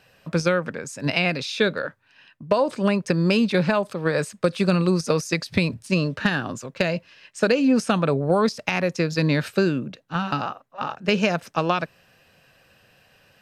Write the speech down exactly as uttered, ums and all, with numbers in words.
preservatives and added sugar, both linked to major health risks, but you're going to lose those sixteen pounds, okay? So they use some of the worst additives in their food. Uh, uh, they have a lot of